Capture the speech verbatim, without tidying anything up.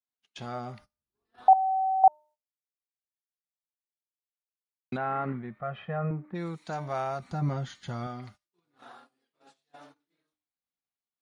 Nan vipashyanti utava tamascha.